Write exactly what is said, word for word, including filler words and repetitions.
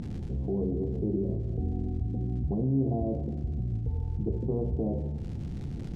for this video. When you have the process